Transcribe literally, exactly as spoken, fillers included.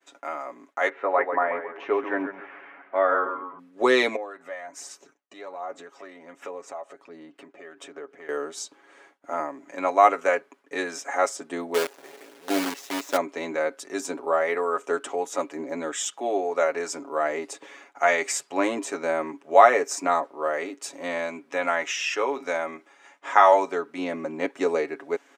Um, I feel like my children are way more advanced theologically and philosophically compared to their peers. Um, and a lot of that is has to do with when we see something that isn't right, or if they're told something in their school that isn't right, I explain to them why it's not right, and then I show them how they're being manipulated with